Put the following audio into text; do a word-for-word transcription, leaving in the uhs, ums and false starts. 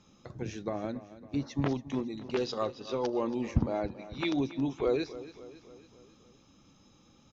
Agejdan i yettmuddun lgaz ɣer tzeɣwa n ujmaɛ deg yiwet n ufret.